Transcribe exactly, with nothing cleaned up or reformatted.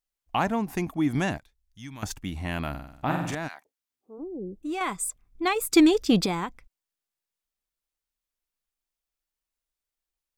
I don't think we've met. You must be Hannah. I'm Jack. Yes. Nice to meet you, Jack.